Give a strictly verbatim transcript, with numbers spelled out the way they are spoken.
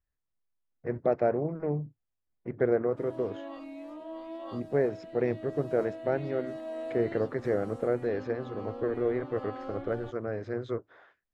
empatar uno y perder los otros dos. Y pues, por ejemplo, contra el Español, que creo que se van otra vez de descenso, no me acuerdo bien, pero creo que están otra vez en zona de descenso.